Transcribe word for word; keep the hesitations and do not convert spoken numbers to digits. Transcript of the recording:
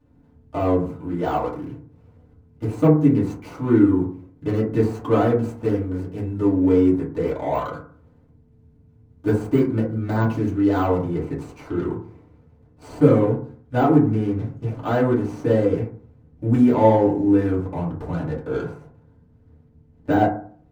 of reality. If something is true, then it describes things in the way that they are. The statement matches reality if it's true. So that would mean if I were to say, we all live on planet Earth, that